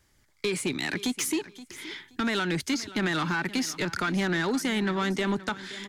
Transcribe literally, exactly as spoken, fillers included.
Esimerkiksi. No meillä on Yhtis ja meillä on Härkis, jotka on hienoja uusia innovointia, mutta